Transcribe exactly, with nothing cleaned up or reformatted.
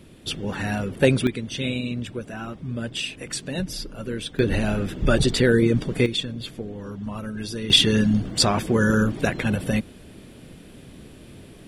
We'll have things we can change without much expense. Others could have budgetary implications for modernization, software, that kind of thing.